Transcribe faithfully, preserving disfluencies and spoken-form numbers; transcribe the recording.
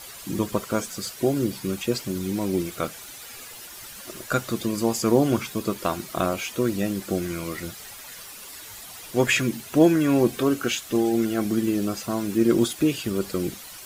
до подкаста вспомнить, но честно не могу никак. Как тут назывался Рома, что-то там, а что я не помню уже. В общем, помню только, что у меня были на самом деле успехи в этом